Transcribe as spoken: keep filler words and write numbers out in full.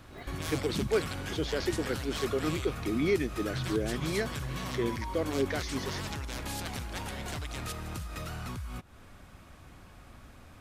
Que por supuesto, eso se hace con recursos económicos que vienen de la ciudadanía, que en torno de casi sesenta